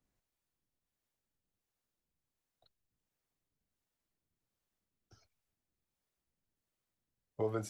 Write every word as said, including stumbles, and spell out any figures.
Aber wenn es